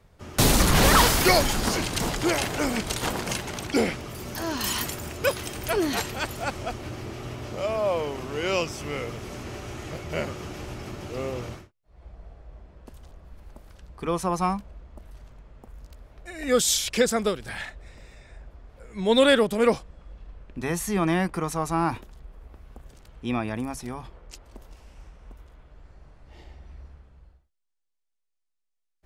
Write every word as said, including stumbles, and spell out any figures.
Oh, real smooth.黒沢さん。よし、計算通りだ。モノレールを止めろ。ですよね、黒沢さん。今やりますよ。